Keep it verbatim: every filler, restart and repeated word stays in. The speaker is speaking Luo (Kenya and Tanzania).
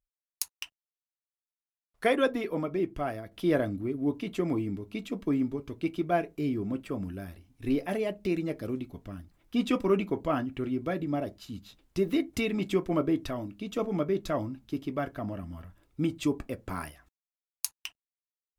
Ka idwa dhi Homa Bay Paya kiarangwe, wuok kichomo Imbo. Kichopo Imbo to kik ibar e yo mochomo Lari. Rie aria tir nyaka Rodi Kopany. Kichopo Rodi Kopany to rie badi mar achich. Tidhi tir michopo Homa Bay Town. Kichopo Homa Bay Town kik ibar kamoro amora. Michop e Paya.